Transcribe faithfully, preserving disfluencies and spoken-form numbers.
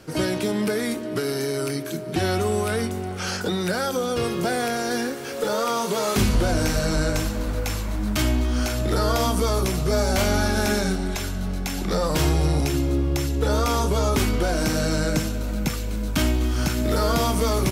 Thinking, baby, we could get away and never look back, never look back, never look back, no, never look back, never look back.